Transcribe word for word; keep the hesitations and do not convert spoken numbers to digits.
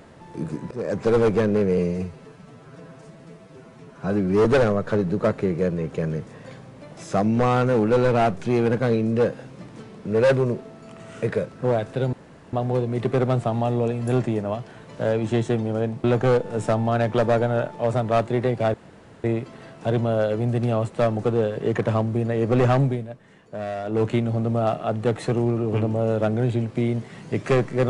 ඇත්තටම කියන්නේ මේ හරි වේදනාවක් හරි දුකක් ඒ කියන්නේ කියන්නේ සම්මාන උළෙල රාත්‍රිය වෙනකන් ඉන්න නොලැබුණු එක. ඔව් ඇත්තටම මම මොකද මීට පෙර මම සම්මාන වල ඉඳලා තියෙනවා. විශේෂයෙන් මේ වගේ සම්මානයක් ලබා ගන්න අවසන් රාත්‍රියට ඒක හරිම වින්දනීය අවස්ථාවක්. මොකද ඒකට හම්බ වෙන ඒ වෙලේ හම්බ වෙන ලෝකේ ඉන්න හොඳම අධ්‍යක්ෂකවරු හොඳම රංගන ශිල්පීන් එක